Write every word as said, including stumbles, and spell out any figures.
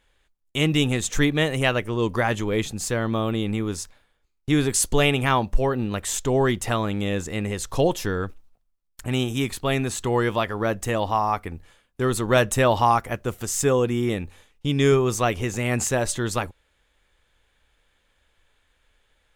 ending his treatment. He had like a little graduation ceremony, and he was he was explaining how important like storytelling is in his culture. And he, he explained the story of like a red-tailed hawk, and there was a red-tailed hawk at the facility, and he knew it was like his ancestors like